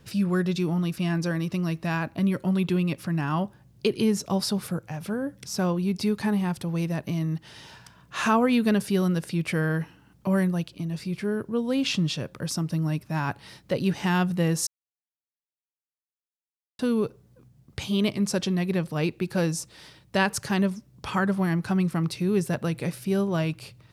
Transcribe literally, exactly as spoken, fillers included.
if you were to do OnlyFans or anything like that, and you're only doing it for now, it is also forever. So you do kind of have to weigh that in. How are you going to feel in the future, or in like in a future relationship or something like that, that you have this, to paint it in such a negative light, because that's kind of part of where I'm coming from too, is that like, I feel like